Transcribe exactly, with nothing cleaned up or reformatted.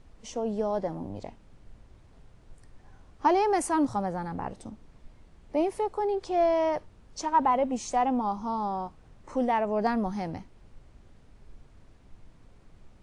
شو یادمون میره. حالا یه مثال میخوام بزنم براتون. به این فکر کنین که چقدر برای بیشتر ماها پول در آوردن مهمه.